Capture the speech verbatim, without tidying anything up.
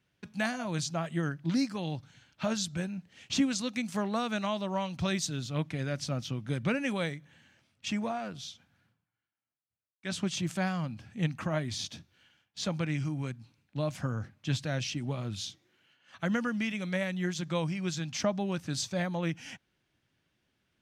now is not your legal husband. She was looking for love in all the wrong places. Okay, that's not so good. But anyway, she was. Guess what she found in Christ? Somebody who would love her just as she was. I remember meeting a man years ago. He was in trouble with his family.